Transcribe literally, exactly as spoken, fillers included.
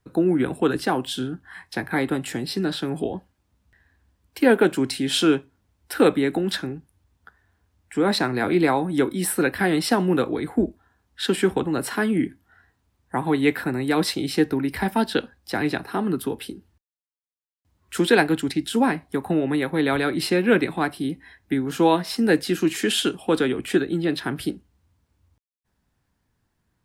公务员获得教职，展开一段全新的生活。第二个主题是特别工程，主要想聊一聊有意思的开源项目的维护、社区活动的参与，然后也可能邀请一些独立开发者讲一讲他们的作品。除这两个主题之外，有空我们也会聊聊一些热点话题，比如说新的技术趋势或者有趣的硬件产品。